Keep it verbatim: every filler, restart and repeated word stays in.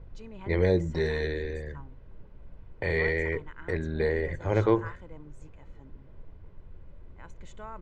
جماد آه آه ال هقول لك اهو